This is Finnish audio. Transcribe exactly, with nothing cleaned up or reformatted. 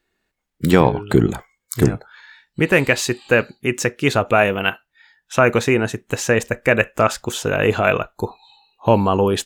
Joo, kyllä. kyllä, kyllä. Mitenkäs sitten itse kisapäivänä, saiko siinä sitten seistä kädet taskussa ja ihailla, kun homma luisti?